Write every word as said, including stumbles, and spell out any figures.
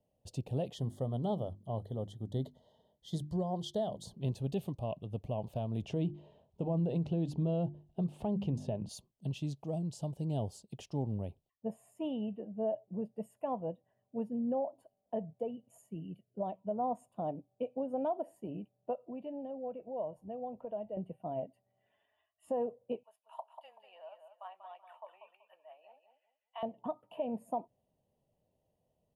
collection from another archaeological dig, she's branched out into a different part of the plant family tree, the one that includes myrrh and frankincense, and she's grown something else extraordinary. The seed that was discovered was not a date seed like the last time. It was another seed, but we didn't know what it was. No one could identify it. So it was popped in the earth by my colleague, and up came something